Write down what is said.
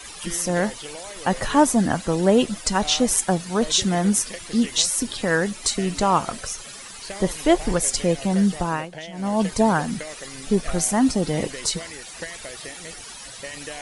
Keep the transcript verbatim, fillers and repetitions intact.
Sir, a cousin of the late Duchess of Richmond's, each secured two dogs. The fifth was taken by General Dunn, who presented it to